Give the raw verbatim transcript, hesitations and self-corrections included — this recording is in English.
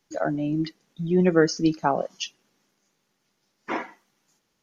are named University College.